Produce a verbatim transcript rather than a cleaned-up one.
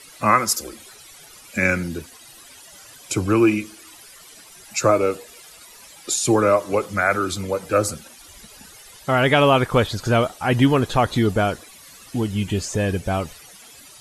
honestly, and to really try to sort out what matters and what doesn't. All right, I got a lot of questions because I, I do want to talk to you about what you just said about